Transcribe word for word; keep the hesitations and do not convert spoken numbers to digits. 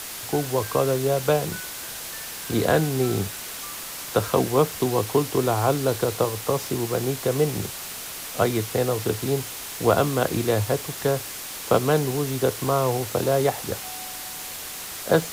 قوة. قال يا بان لأني تخوفت وقلت لعلك تغتصب بنيك مني. آية اثنين وثلاثين وأما إلهتك فمن وجدت معه فلا يحيا.